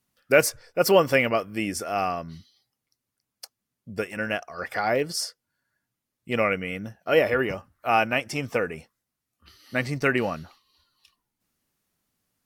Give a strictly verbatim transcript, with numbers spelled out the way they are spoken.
That's that's one thing about these um, the Internet Archives. You know what I mean? Oh yeah, here we go. Uh, nineteen thirty, nineteen thirty-one.